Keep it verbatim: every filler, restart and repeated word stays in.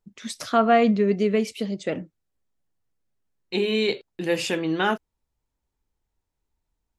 tout ce travail de, d'éveil spirituel. Et le cheminement,